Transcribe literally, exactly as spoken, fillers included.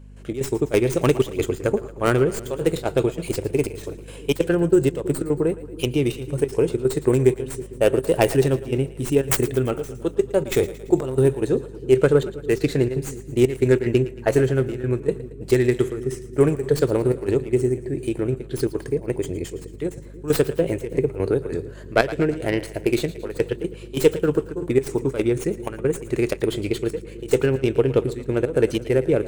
Previous four two five ইয়ার্সে অনেক question জিজ্ঞেস করেছে। দেখো অন অ্যাভারেজ ছটা থেকে সাতটা কোশ্চেন এই চ্যাপ্টার থেকে জিজ্ঞেস করে। এই চ্যাপ্টারের মধ্যে যে টপিকগুলোর উপরে এনটিএ বেশি ইম্পর্টেন্ট করে সেগুলো হচ্ছে ক্লোনিং ভেক্টরস, তারপর হচ্ছে isolation of DNA, PCR, selectable marker, প্রত্যেকটা বিষয়ে খুব ভালোভাবে পড়েছো। এর পাশাপাশি restriction enzymes, DNA fingerprinting, isolation of ডিএনএর মধ্যে জেল ইলেক্ট্রোফোরেসিস, ক্লোনিং ভেক্টরসটা ভালোভাবে পড়েছো। প্রিভিয়াস ইয়ারে কিন্তু এই ক্লোনিং ভেক্টরসের উপর থেকে অনেক কোশ্চেন জিজ্ঞেস করছে, ঠিক আছে। পুরো চ্যাপ্টারটা এনসিআর থেকে ভালোভাবে পড়েছো। বায়োটেকনোলজি অ্যান্ড ইটস অ্যাপ্লিকেশন পরের চ্যাপ্টারটি। এই চ্যাপ্টারের উপর থেকে previous four two five ইয়ার্সে on average তিনটে থেকে চারটা কোশ্চেন জিজ্ঞেস করেছে। এই চ্যাপ্টারের মধ্যে ইম্পর্টেন্ট টপিকস যদি তোমরা দেখো তাহলে জিন থেরাপি আর